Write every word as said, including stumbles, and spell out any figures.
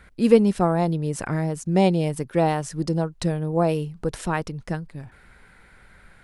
Even if our enemies are as many as the grass, we do not turn away, but fight and conquer.